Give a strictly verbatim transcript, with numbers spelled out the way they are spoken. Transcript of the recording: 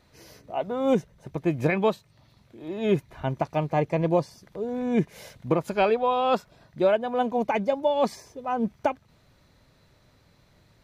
Aduh, seperti jeren bos. Ih, hantakan tarikannya bos. Ih, berat sekali bos. Jorannya melengkung tajam bos. Mantap.